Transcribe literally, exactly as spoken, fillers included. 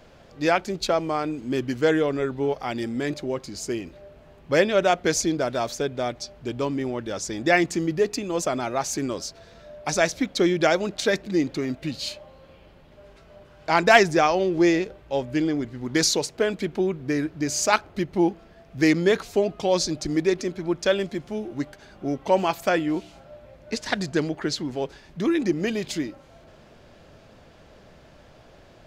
The acting chairman may be very honorable and he meant what he's saying. But any other person that have said that, they don't mean what they are saying. They are intimidating us and harassing us. As I speak to you, they are even threatening to impeach. And that is their own way of dealing with people. They suspend people, they, they sack people, they make phone calls intimidating people, telling people we will come after you. Is that the democracy we've all? During the military,